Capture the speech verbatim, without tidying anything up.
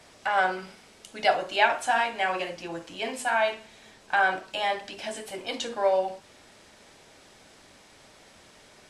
Um, we dealt with the outside, now we got to deal with the inside. Um, and because it's an integral